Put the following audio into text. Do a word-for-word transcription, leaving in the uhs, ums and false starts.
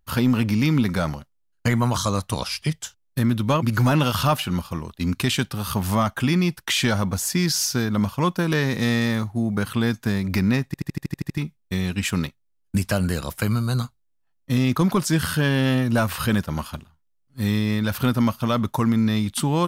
חיים רגילים לגמרי. האם המחלה תורשתית? מדובר בגוון רחב של מחלות, עם קשת רחבה קלינית, כשהבסיס למחלות האלה הוא בהחלט גנטי ראשוני. ניתן להירפא ממנה? קודם כל צריך להבחן את המחלה. להבחן את המחלה בכל מיני צורות,